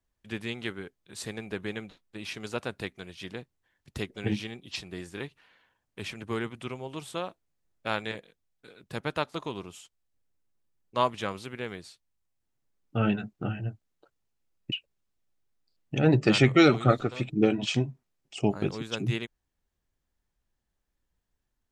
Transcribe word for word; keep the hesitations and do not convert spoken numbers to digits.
Dediğin gibi senin de benim de işimiz zaten teknolojiyle. Bir teknolojinin içindeyiz direkt. E şimdi böyle bir durum olursa yani e, tepe taklak oluruz. Ne yapacağımızı bilemeyiz. Aynen, aynen. Yani Yani teşekkür ederim o kanka yüzden fikirlerin için, yani sohbet o yüzden için. diyelim